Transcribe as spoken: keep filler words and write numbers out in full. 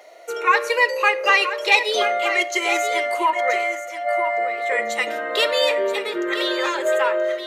Brought to you in part by Getty Images Incorporated. Sure to check. Give me, I mean, uh, stop.